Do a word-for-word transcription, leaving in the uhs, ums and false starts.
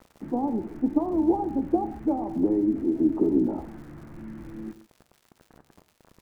Bobby, it's all it was, a dump job. Range isn't good enough.